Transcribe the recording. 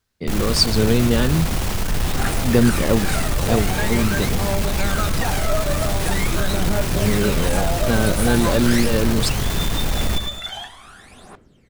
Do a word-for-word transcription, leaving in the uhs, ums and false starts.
الوصف زمان يعني جامد أوي أوي أوي بجد. يعني أنا أنا المست